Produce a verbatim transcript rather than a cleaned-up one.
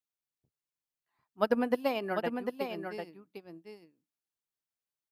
மொத மொதல்ல என்னோட மொத மொதல்ல டியூட்டி வந்து என்னோட டியூட்டி வந்து